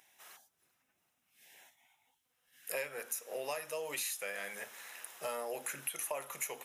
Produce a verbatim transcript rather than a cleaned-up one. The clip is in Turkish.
Evet, olay da o işte yani. O kültür farkı çok